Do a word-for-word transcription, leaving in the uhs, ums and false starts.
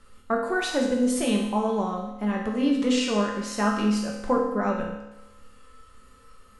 Our course has been the same all along, and I believe this shore is southeast of Port Gräuben.